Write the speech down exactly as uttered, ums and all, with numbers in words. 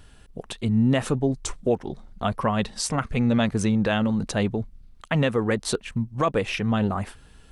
"What ineffable twaddle," I cried, slapping the magazine down on the table. "I never read such rubbish in my life."